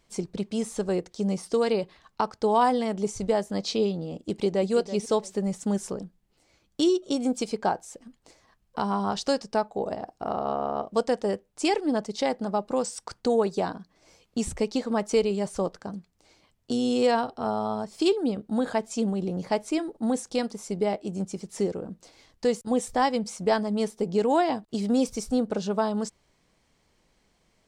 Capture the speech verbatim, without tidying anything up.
приписывает киноистории актуальное для себя значение и придает ей собственные смыслы. И идентификация. А, что это такое? А, вот этот термин отвечает на вопрос «кто я?», из каких материй я соткан. И э, в фильме мы хотим или не хотим, мы с кем-то себя идентифицируем. То есть мы ставим себя на место героя и вместе с ним проживаем историю.